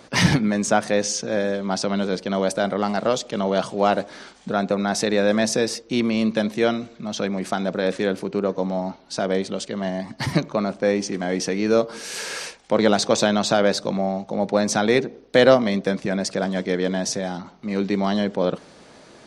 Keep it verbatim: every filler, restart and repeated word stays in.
mensajes eh, más o menos es que no voy a estar en Roland Garros, que no voy a jugar durante una serie de meses y mi intención, no soy muy fan de predecir el futuro como sabéis los que me conocéis y me habéis seguido, porque las cosas no sabes cómo, cómo pueden salir, pero mi intención es que el año que viene sea mi último año y poder